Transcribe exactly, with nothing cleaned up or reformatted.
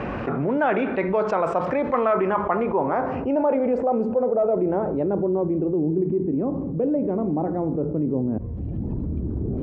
முன்னாடி டெக்பாஸ் சேனலை சப்ஸ்கிரைப் பண்ணல அப்படின்னா பண்ணிக்கோங்க. இந்த மாதிரி வீடியோஸ்லாம் மிஸ் பண்ணக்கூடாது அப்படின்னா என்ன பண்ணணும் அப்படின்றது உங்களுக்கே தெரியும். பெல் ஐகானை மறக்காமல் ப்ரெஸ் பண்ணிக்கோங்க.